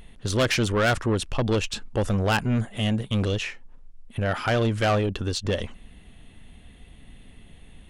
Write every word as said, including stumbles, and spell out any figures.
His lectures were afterwards published both in Latin and English, and are highly valued to this day.